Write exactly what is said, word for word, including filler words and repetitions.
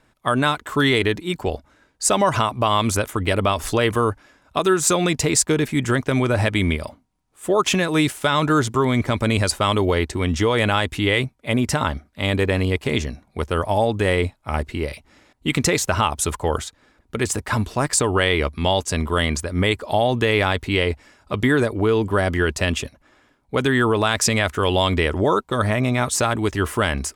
are not created equal. Some are hot bombs that forget about flavor. Others only taste good if you drink them with a heavy meal. Fortunately, Founders Brewing Company has found a way to enjoy an I P A anytime and at any occasion with their all-day I P A. You can taste the hops, of course, but it's the complex array of malts and grains that make all-day I P A a beer that will grab your attention. Whether you're relaxing after a long day at work or hanging outside with your friends,